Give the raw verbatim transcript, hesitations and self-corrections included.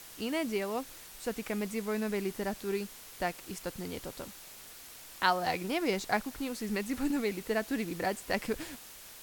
Iné dielo, čo sa týka medzivojnovej literatúry, tak istotne nie toto. Ale ak nevieš, akú knihu si z medzivojnovej literatúry vybrať, tak